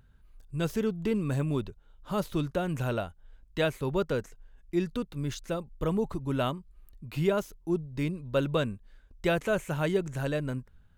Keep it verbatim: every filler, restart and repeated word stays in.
नसीरुद्दीन महमूद हा सुलतान झाला, त्यासोबतच इल्तुतमिशचा प्रमुख गुलाम घियास उद दीन बलबन त्याचा सहाय्यक झाल्यानं.